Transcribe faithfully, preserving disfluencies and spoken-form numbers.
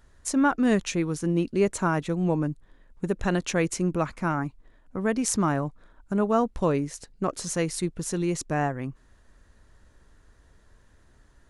Sir Matt Murtry was a neatly attired young woman with a penetrating black eye, a ready smile, and a well-poised, not to say supercilious bearing.